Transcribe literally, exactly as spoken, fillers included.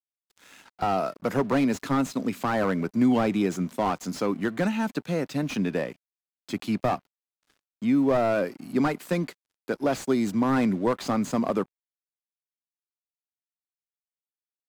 Uh, but her brain is constantly firing with new ideas and thoughts, and so you're going to have to pay attention today to keep up. You, uh, you might think that Leslie's mind works on some other